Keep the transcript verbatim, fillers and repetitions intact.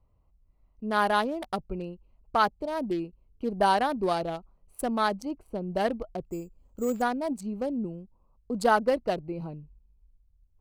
ਨਾਰਾਇਣ ਆਪਣੇ ਪਾਤਰਾਂ ਦੇ ਕਿਰਦਾਰਾਂ ਦੁਆਰਾ ਸਮਾਜਿਕ ਸੰਦਰਭ ਅਤੇ ਰੋਜ਼ਾਨਾ ਜੀਵਨ ਨੂੰ ਉਜਾਗਰ ਕਰਦੇ ਹਨ।